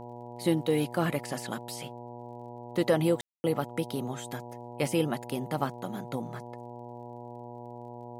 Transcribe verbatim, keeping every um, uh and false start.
Syntyi kahdeksas lapsi. Tytön hiukset olivat pikimustat ja silmätkin tavattoman tummat.